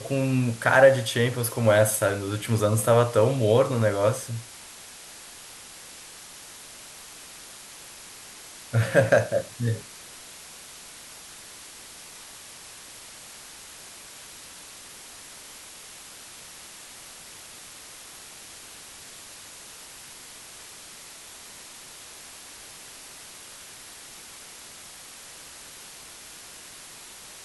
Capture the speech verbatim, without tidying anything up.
com cara de Champions como essa, sabe? Nos últimos anos tava tão morno o negócio.